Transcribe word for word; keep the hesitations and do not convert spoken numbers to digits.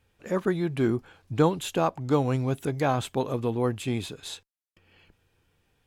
Whatever you do, don't stop going with the gospel of the Lord Jesus.